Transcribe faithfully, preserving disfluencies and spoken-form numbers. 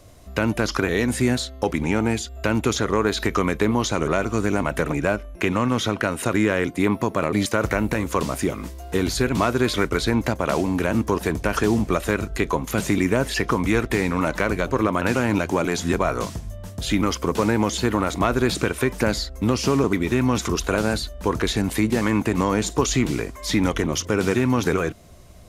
Tantas creencias, opiniones, tantos errores que cometemos a lo largo de la maternidad, que no nos alcanzaría el tiempo para listar tanta información. El ser madres representa para un gran porcentaje un placer que con facilidad se convierte en una carga por la manera en la cual es llevado. Si nos proponemos ser unas madres perfectas, no solo viviremos frustradas, porque sencillamente no es posible, sino que nos perderemos de lo